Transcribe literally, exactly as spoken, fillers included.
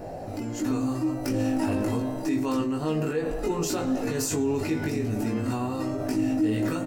Hän otti vanhan reppunsa ja sulki pirtin haan.